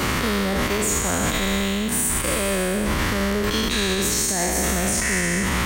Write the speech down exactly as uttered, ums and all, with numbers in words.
looking at this uh, enemies. They're looking to which sides of my screen.